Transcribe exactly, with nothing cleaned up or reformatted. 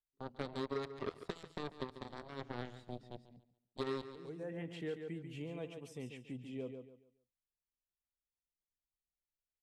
E a gente ia pedindo, aí, tipo assim, a gente pedia